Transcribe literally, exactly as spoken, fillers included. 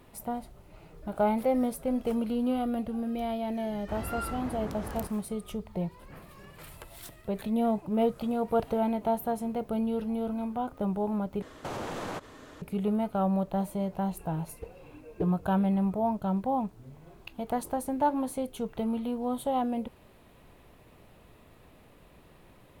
Estas acá gente me stem temilinho ya mentu me ayane tastas venza tastas mose chupte petinho me tinho porte ane tastas gente penyur nyur ngembak tembong mati kilime kau motase tastas teme kame nembong kampong e tastas entak mose chupte mili woso ya mentu